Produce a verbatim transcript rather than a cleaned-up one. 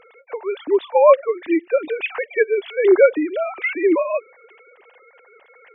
Tourismusort und liegt an der Strecke des Engadiner Archival.